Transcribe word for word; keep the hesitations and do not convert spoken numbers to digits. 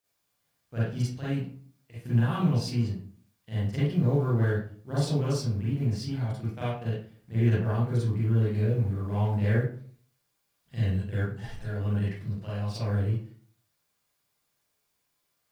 but he's played a phenomenal season. And taking over where Russell Wilson leading the Seahawks, we thought that maybe the Broncos would be really good, and we were wrong there. And they're they're eliminated from the playoffs already.